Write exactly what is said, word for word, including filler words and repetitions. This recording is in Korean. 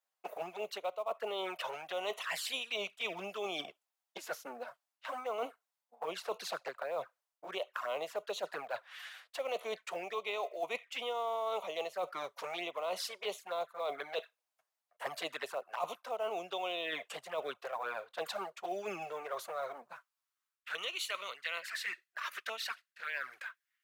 공동체가 떠받드는 경전을 다시 읽기 운동이 있었습니다. 혁명은 어디서부터 시작될까요? 우리 안에서부터 시작됩니다. 최근에 그 종교개혁 오백 주년 관련해서 그 국민일보나 씨비에스나 그 몇몇 단체들에서 나부터라는 운동을 개진하고 있더라고요. 전 참 좋은 운동이라고 생각합니다. 변혁의 시작은 언제나 사실 나부터 시작되어야 합니다.